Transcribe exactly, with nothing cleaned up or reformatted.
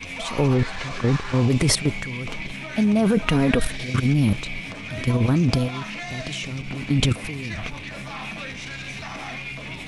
which always covered her with this retort and never tired of hearing it, until one day Patty sharply interfered.